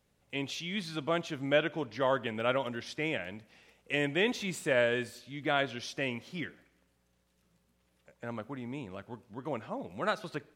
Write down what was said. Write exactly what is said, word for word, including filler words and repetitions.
And she uses a bunch of medical jargon that I don't understand. And then she says, you guys are staying here. And I'm like, what do you mean? Like, we're we're going home. We're not supposed to